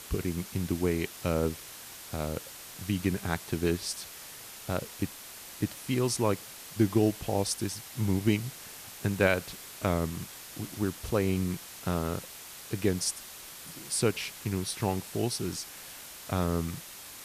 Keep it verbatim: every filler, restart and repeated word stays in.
putting in the way of uh, vegan activists. Uh, it it feels like the goalpost is moving, and that um, we're playing uh, against such, you know, strong forces. Um,